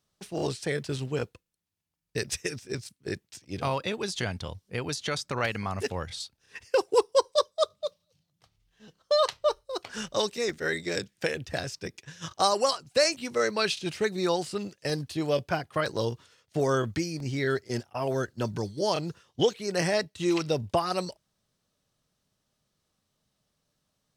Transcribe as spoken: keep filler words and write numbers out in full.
as Santa's whip. It's it's it's it's you know. Oh, it was gentle. It was just the right amount of force. Okay, very good, fantastic. Uh, well, thank you very much to Trygve Olsen and to uh, Pat Kreitlow for being here in hour number one. Looking ahead to the bottom